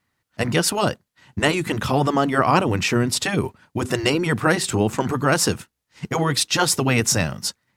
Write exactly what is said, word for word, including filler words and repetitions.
And guess what? Now you can call them on your auto insurance too with the Name Your Price tool from Progressive. It works just the way it sounds.